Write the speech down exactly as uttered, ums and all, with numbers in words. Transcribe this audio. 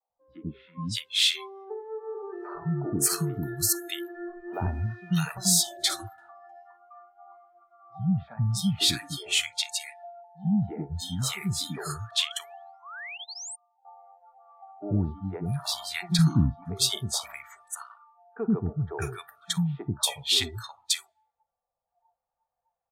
今世苍古所定，来兮成。一山一水之间，一言一和之中，五音演唱极其为复杂，各个步骤均深考究。